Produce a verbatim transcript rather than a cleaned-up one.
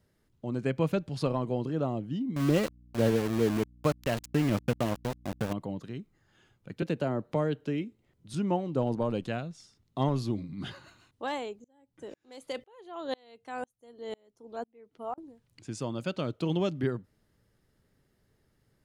on n'était pas fait pour se rencontrer dans la vie, mais le, le, le podcasting a fait en sorte qu'on s'est rencontrés. Fait que toi, t'étais à un party du monde de onze barres de casse en Zoom. Ouais, exact. Mais c'était pas genre euh, quand c'était le tournoi de beer pong. C'est ça, on a fait un tournoi de beer